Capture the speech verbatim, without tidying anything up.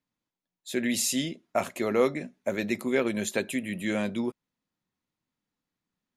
Celui-ci, archéologue, avait découvert une statue du dieu hindou